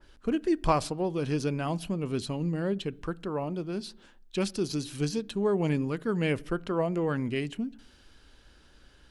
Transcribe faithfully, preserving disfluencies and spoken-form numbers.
Could it be possible that his announcement of his own marriage had pricked her onto this, just as his visit to her when in liquor may have pricked her onto our engagement?